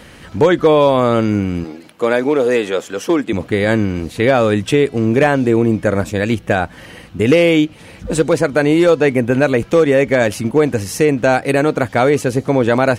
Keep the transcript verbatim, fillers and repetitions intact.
Voy con, con algunos de ellos, los últimos que han llegado. El Che, un grande, un internacionalista de ley. No se puede ser tan idiota, hay que entender la historia. Década del cincuenta, sesenta, eran otras cabezas. Es como llamar a,